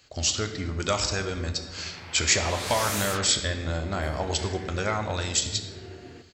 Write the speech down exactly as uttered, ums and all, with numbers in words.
construct die we bedacht hebben met sociale partners en uh, nou ja, alles erop en eraan, alle instituties.